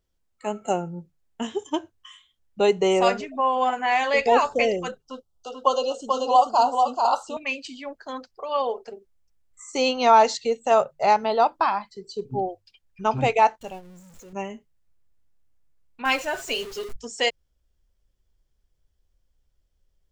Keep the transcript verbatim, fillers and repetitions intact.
cantando. Só Doideira. de boa, né? É E legal, porque você? tipo, tu, tu Poderia se poderia se deslocar assim deslocar assim. facilmente de um canto pro outro. Sim, eu acho que isso é, é a melhor parte, tipo, não pegar trânsito, né? Mas assim, tu, tu